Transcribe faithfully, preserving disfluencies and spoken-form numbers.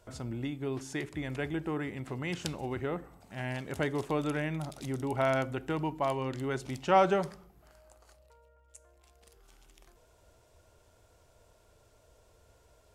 Some legal, safety and regulatory information over here. And if I go further in, you do have the turbo power U S B charger.